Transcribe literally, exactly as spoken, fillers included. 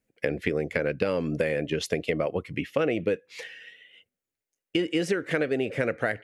and feeling kind of dumb than just thinking about what could be funny. But is, is there kind of any kind of practice